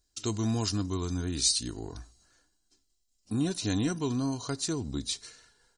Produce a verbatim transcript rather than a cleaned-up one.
чтобы можно было навесть его. Нет, я не был, но хотел быть.